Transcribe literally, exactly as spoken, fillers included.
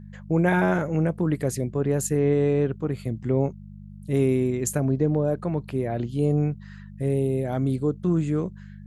Una, una publicación podría ser, por ejemplo, eh, está muy de moda como que alguien, eh, amigo tuyo,